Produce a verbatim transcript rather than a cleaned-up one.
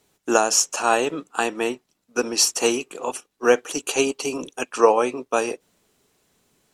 Last time I made the mistake of replicating a drawing by